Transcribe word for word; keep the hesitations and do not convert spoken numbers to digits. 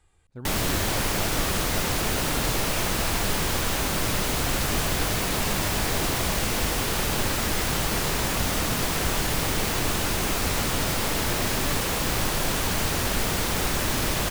There might